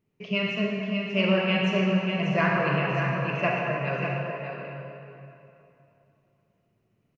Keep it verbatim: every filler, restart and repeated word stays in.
Hansen, Taylor Hansen, and Zachary Hansen, except where noted.